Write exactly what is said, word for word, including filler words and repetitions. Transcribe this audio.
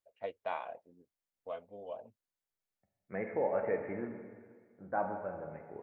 太大了，就是玩不完。没错，而且其实大部分的美国